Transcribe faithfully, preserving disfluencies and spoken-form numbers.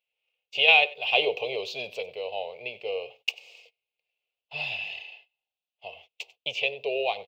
其他还有朋友是整个吼那个，唉，哦，一千多万